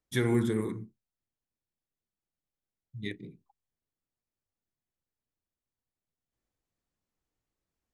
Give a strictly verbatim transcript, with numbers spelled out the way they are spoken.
जरूर जरूर। ये भी।